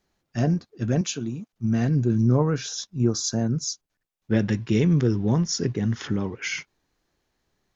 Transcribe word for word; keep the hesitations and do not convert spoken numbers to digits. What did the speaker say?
And, eventually, man will nourish your sense, where the game will once again flourish.